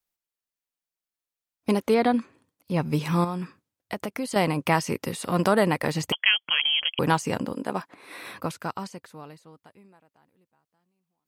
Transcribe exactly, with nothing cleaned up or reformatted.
Minä tiedän ja vihaan, että kyseinen käsitys on todennäköisesti kuin asiantunteva, koska aseksuaalisuutta ymmärretään ylipäätään.